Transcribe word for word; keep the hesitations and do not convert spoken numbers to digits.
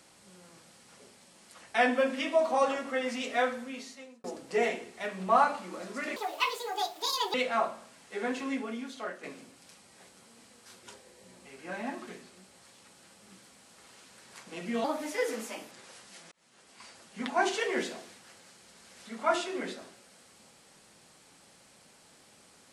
And when people call you crazy every single day and mock you and ridicule you every single day, day in and day out, eventually what do you start thinking? Maybe I am crazy. Maybe all of this is insane. You question yourself. You question yourself.